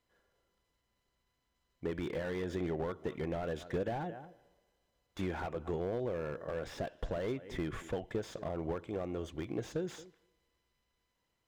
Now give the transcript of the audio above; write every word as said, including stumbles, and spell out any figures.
Maybe areas in your work that you're not as good at? Do you have a goal or, or a set play to focus on working on those weaknesses?